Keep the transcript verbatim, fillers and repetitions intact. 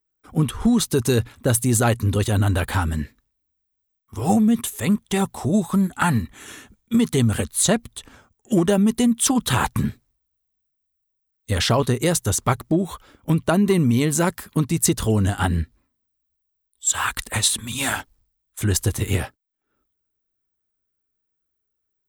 und hustete, dass die Saiten durcheinander kamen. »Womit fängt der Kuchen an? Mit dem Rezept oder mit den Zutaten?« Er schaute erst das Backbuch und dann den Mehlsack und die Zitrone an. »Sagt es mir«, flüsterte er.